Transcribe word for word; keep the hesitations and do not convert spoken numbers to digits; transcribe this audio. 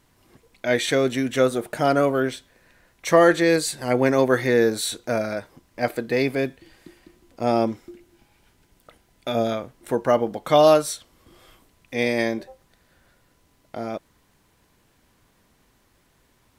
I showed you Joseph Conover's charges. I went over his uh, affidavit um, uh, for probable cause. And uh,